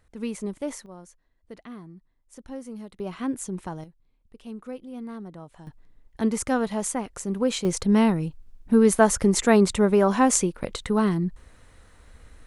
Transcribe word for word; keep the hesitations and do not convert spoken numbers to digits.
The reason of this was that Anne, supposing her to be a handsome fellow, became greatly enamoured of her, and discovered her sex and wishes to Mary, who was thus constrained to reveal her secret to Anne.